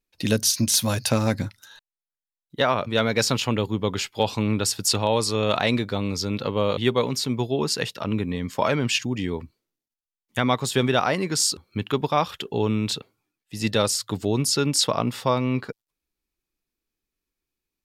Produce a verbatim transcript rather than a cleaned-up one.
die letzten zwei Tage. Ja, wir haben ja gestern schon darüber gesprochen, dass wir zu Hause eingegangen sind, aber hier bei uns im Büro ist echt angenehm, vor allem im Studio. Ja, Markus, wir haben wieder einiges mitgebracht und wie Sie das gewohnt sind zu Anfang,